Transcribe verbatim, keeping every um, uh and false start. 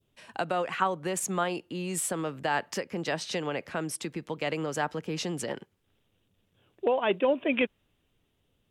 about how this might ease some of that congestion when it comes to people getting those applications in? Well, I don't think it's